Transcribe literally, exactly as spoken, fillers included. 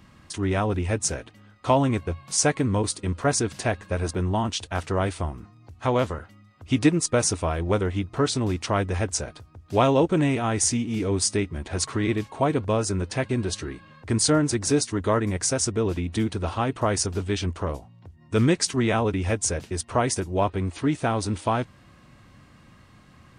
reality headset, calling it the second most impressive tech that has been launched after iPhone. However, he didn't specify whether he'd personally tried the headset. While OpenAI C E O's statement has created quite a buzz in the tech industry, concerns exist regarding accessibility due to the high price of the Vision Pro. The mixed reality headset is priced at whopping three thousand five hundred dollars.